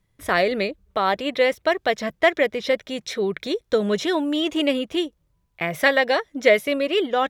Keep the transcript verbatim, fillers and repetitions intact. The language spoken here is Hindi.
साइल में पार्टी ड्रेस पर पचहत्तर प्रतिशत की छूट की तो मुझे उम्मीद ही नहीं थी। ऐसा लगा जैसे मेरी लॉटरी